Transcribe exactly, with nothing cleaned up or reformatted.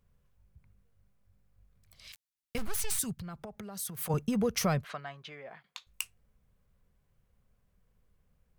Egusi soup na popular soup for Igbo tribe for Nigeria.